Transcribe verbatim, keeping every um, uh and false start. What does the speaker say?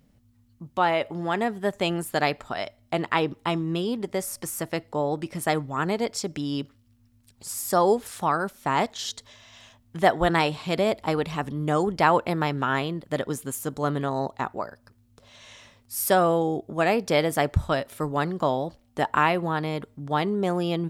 But one of the things that I put, and I, I made this specific goal because I wanted it to be so far-fetched that when I hit it, I would have no doubt in my mind that it was the subliminal at work. So what I did is I put for one goal that I wanted one million